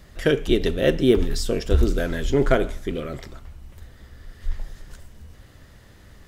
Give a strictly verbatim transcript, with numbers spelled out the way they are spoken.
Kök yedi b diyebiliriz. Sonuçta hızla enerjinin kareköküyle orantılı.